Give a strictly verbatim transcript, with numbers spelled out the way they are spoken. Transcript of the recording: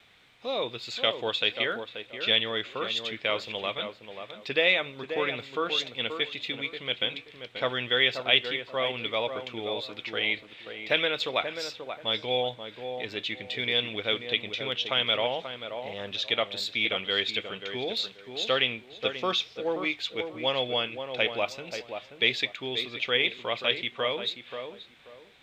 Hello, this is Scott Forsythe here, January first, two thousand eleven. Today I'm recording the first in a fifty-two week commitment covering various I T Pro and developer tools of the trade, ten minutes or less. My goal is that you can tune in without taking too much time at all and just get up to speed on various different tools, starting the first four weeks with one oh one type lessons, basic tools of the trade for us I T pros.